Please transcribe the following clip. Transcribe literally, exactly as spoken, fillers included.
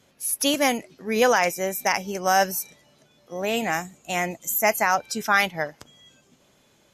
Steven realizes that he loves Lena and sets out to find her.